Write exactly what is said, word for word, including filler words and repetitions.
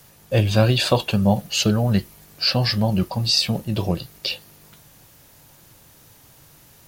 Elle varie fortement selon les changements de conditions hydrauliques.